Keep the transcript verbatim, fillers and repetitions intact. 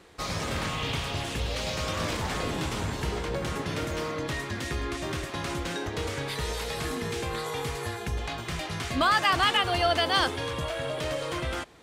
まだまだのようだな。